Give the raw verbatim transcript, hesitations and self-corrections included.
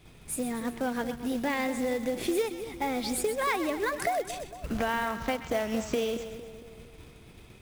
C'est un rapport avec des bases de fusée. Euh, je sais pas, il y a plein de trucs. Bah en fait, euh, c'est...